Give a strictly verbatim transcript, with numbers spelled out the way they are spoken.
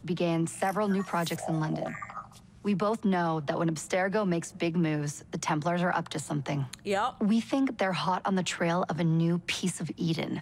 began several new projects in London. We both know that when Abstergo makes big moves, the Templars are up to something. Yep. We think they're hot on the trail of a new piece of Eden.